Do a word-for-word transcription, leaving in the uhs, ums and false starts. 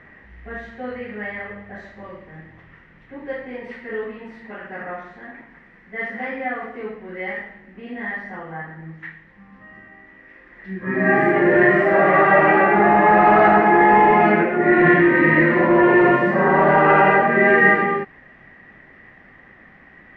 Pastor d'Israel, escolta, tu que tens querubins per carrossa, desvella el teu poder, vine a salvar-nos.